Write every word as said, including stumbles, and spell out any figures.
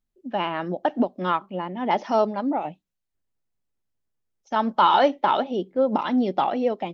và một ít bột ngọt là nó đã thơm lắm rồi. Xong tỏi, tỏi thì cứ bỏ nhiều tỏi vô càng